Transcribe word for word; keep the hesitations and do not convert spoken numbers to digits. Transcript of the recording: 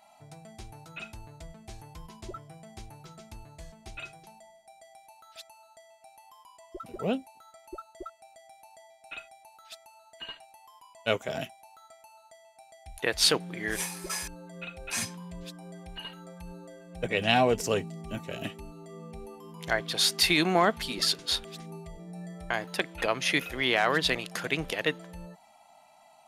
What? Okay. Yeah, it's so weird. Okay, now it's like, okay. Alright, just two more pieces. Alright, it took Gumshoe three hours and he couldn't get it